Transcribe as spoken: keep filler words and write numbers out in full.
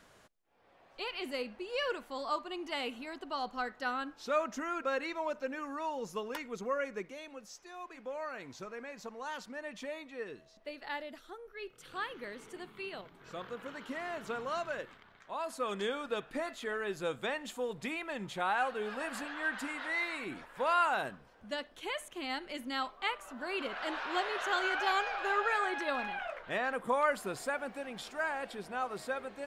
It is a beautiful opening day here at the ballpark, Don. So true, but even with the new rules, the league was worried the game would still be boring, so they made some last-minute changes. They've added hungry tigers to the field. Something for the kids, I love it. Also new, the pitcher is a vengeful demon child who lives in your T V. Fun! The Kiss Cam is now X-rated, and let me tell you, Don, they're really doing it. And of course, the seventh inning stretch is now the seventh inning.